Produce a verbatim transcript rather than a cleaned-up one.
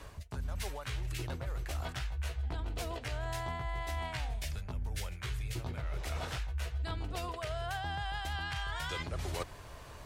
The number one movie in America. Number one. The number one movie in America. Number one. The number one.